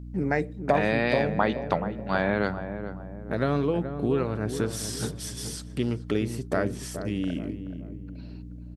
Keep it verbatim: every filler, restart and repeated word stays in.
Maiton, É, Maiton, não era. era uma loucura, mano, essas, essas gameplays e tais de